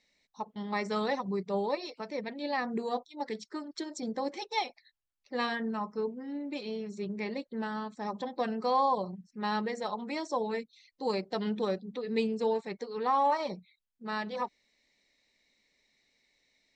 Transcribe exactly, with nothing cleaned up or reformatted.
học ngoài giờ ấy, học buổi tối có thể vẫn đi làm được, nhưng mà cái chương chương trình tôi thích ấy là nó cứ bị dính cái lịch mà phải học trong tuần cơ. Mà bây giờ ông biết rồi, tuổi tầm tuổi tụi mình rồi phải tự lo ấy, mà đi học